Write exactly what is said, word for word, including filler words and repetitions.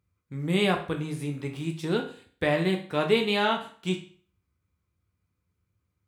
में अपनी जिंदगी च पैह्‌लें कदें नेहा कि